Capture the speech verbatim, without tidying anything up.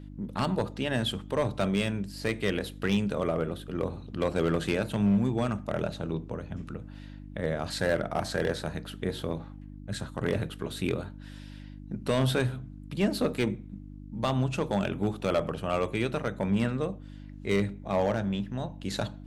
ambos tienen sus pros. También sé que el sprint o la veloc- los, los de velocidad son muy buenos para la salud, por ejemplo, eh, hacer, hacer esas, ex- esos, esas corridas explosivas. Entonces pienso que va mucho con el gusto de la persona. Lo que yo te recomiendo es ahora mismo, quizás